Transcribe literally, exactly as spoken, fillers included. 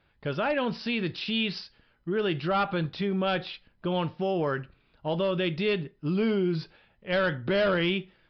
because I don't see the Chiefs really dropping too much going forward, although they did lose Eric Berry,